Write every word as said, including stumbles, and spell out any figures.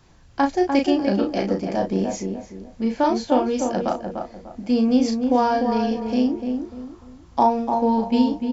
after taking a look at the database, we found stories about Denise Phua Lay Peng, Ong Koh Bee,